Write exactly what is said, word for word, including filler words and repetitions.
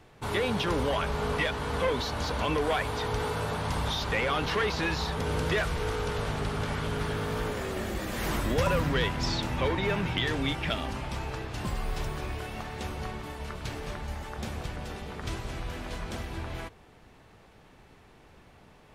Danger one. Depth posts on the right. Stay on traces. Depth. What a race. Podium, here we come.